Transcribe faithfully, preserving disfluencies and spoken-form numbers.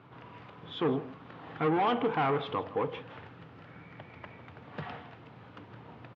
So I want to have a stopwatch.